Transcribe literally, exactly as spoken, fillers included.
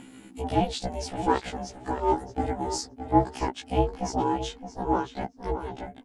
Engaged in these reflections and prolonged bitterness, all the couch game is large, and wandered and wandered.